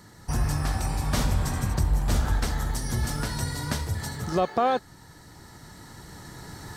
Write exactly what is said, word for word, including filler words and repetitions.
Dla pat